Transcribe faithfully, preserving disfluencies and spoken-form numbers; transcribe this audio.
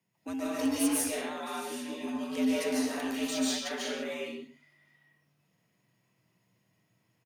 When the ladies get get into that, you stretch your